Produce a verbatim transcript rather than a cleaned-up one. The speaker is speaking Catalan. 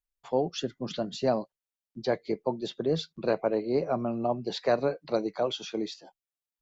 fou circumstancial, ja que poc després reaparegué amb el nom d'Esquerra Radical Socialista.